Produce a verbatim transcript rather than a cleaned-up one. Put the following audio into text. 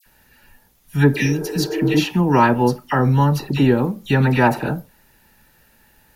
The Goods' traditional rivals are Montevideo Yamagata.